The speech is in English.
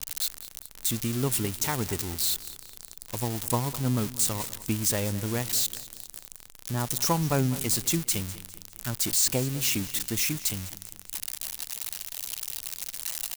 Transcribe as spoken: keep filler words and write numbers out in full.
to the lovely taradiddles of old Wagner, Mozart, Bizet and the rest. Now the trombone is a tooting, out its scaly chute the shooting.